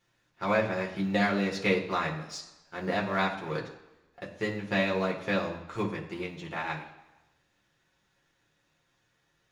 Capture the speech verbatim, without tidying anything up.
However, he narrowly escaped blindness, and ever afterward, a thin veil-like film covered the injured eye.